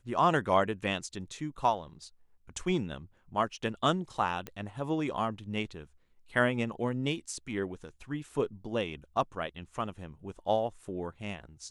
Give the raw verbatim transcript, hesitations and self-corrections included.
The honor guard advanced in two columns. Between them marched an unclad and heavily armed native, carrying an ornate spear with a three-foot blade upright in front of him with all four hands.